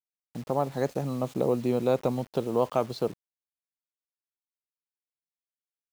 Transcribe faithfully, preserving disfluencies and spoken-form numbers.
طبعًا الحاجات اللي إحنا قُلناها في الأول دي لا تمُت للواقع بصلة.